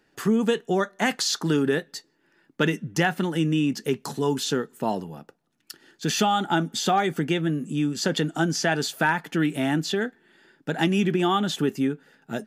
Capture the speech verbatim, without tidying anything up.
prove it or exclude it, but it definitely needs a closer follow-up. So, Sean, I'm sorry for giving you such an unsatisfactory answer, but I need to be honest with you. Uh,